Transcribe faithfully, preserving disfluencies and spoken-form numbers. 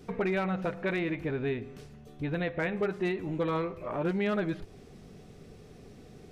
அதிகப்படியான சர்க்கரை இருக்கிறது. இதனை பயன்படுத்தி உங்களால் அருமையான